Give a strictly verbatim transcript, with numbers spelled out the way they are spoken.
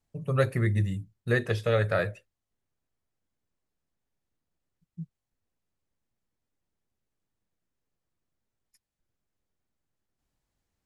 كنت مركب الجديد لقيتها اشتغلت عادي.